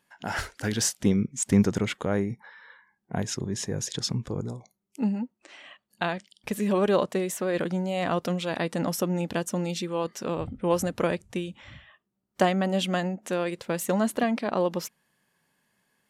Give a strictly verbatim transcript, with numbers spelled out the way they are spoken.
A, takže s tým, s týmto trošku aj, aj súvisí asi, čo som povedal. Uh-huh. A keď si hovoril o tej svojej rodine a o tom, že aj ten osobný pracovný život, rôzne projekty, time management je tvoja silná stránka, alebo